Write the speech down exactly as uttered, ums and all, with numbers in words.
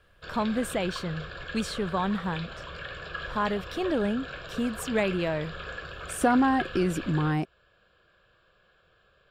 Conversation with Siobhan Hunt, part of Kindling Kids Radio. Summer is my